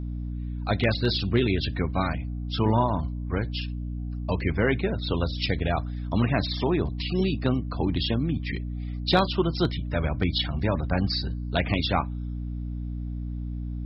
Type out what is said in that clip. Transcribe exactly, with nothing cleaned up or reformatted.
I guess this really is a goodbye. So long, Rich. Okay, very good. So let's check it out. 我们看所有听力跟口语的一些秘诀。加粗的字体代表被强调的单词。来看一下。